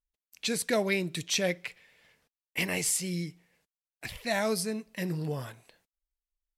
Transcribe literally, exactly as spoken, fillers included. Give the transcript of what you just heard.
just go in to check and I see one thousand one.